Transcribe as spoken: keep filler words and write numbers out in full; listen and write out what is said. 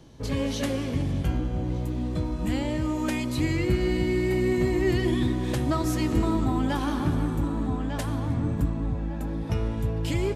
Mais où es-tu dans ces moments-là?